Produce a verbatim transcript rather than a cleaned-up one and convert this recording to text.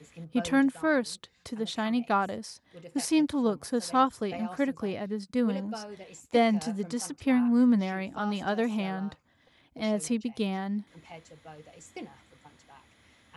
He turned first to the shiny goddess, who seemed to look so softly and critically at his doings, then to the disappearing luminary on the other hand, and as he began,